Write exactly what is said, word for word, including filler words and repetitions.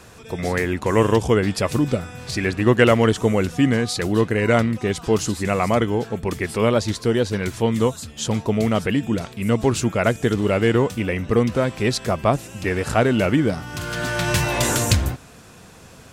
como el color rojo de dicha fruta. Si les digo que el amor es como el cine, seguro creerán que es por su final amargo o porque todas las historias en el fondo son como una película y no por su carácter duradero y la impronta que es capaz de dejar en la vida.